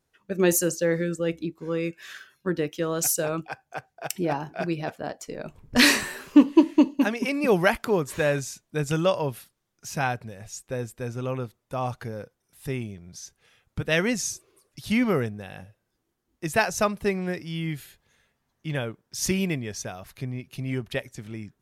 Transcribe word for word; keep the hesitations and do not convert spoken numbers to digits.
with my sister, who's like equally ridiculous. So yeah, we have that too. I mean, in your records, there's there's a lot of sadness. There's there's a lot of darker themes, but there is humor in there. Is that something that you've, you know, seen in yourself? Can you can you objectively